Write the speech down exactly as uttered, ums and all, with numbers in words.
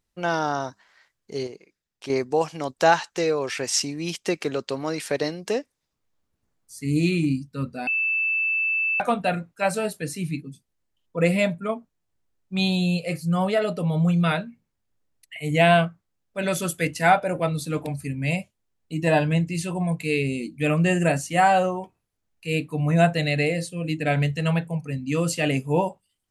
una eh, que vos notaste o recibiste que lo tomó diferente? Sí, total. Voy a contar casos específicos. Por ejemplo, mi exnovia lo tomó muy mal. Ella pues lo sospechaba, pero cuando se lo confirmé, literalmente hizo como que yo era un desgraciado, que cómo iba a tener eso, literalmente no me comprendió, se alejó.